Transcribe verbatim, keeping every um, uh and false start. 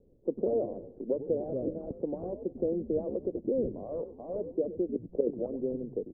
the playoffs. What could happen uh, tomorrow could change the outlook of the game. Our, our objective is to take one game and take